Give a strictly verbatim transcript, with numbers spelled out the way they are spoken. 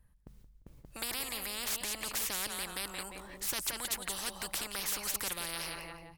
ਮੇਰੇ ਨਿਵੇਸ਼ ਦੇ ਨੁਕਸਾਨ ਨੇ ਮੈਨੂੰ ਸੱਚਮੁੱਚ ਬਹੁਤ ਦੁਖੀ ਮਹਿਸੂਸ ਕਰਵਾਇਆ ਹੈ।